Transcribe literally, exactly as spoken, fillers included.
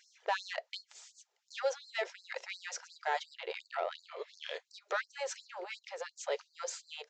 that it's, he was only there for year, three years because he graduated April. You know, your birthday is kind of weird because that's like mostly